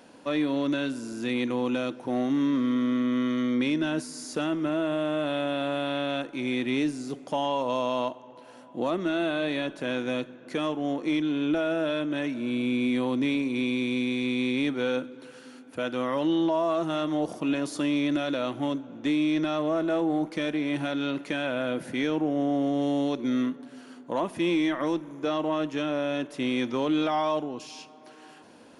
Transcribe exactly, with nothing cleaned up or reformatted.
وينزل لكم من السماء رزقا وما يتذكر إلا من ينيب فادعوا الله مخلصين له الدين ولو كره الكافرون رفيع الدرجات ذو العرش